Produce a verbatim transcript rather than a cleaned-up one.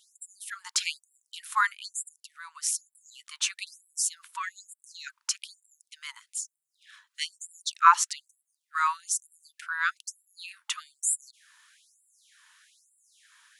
from the tank, and for an instant the room was so quiet that you could hear some far off clock ticking the minutes. Then Judge Austen rose in peremptory tones.